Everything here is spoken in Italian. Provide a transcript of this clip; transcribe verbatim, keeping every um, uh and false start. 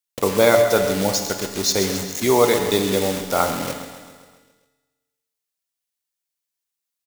Roberta dimostra che tu sei un fiore delle montagne.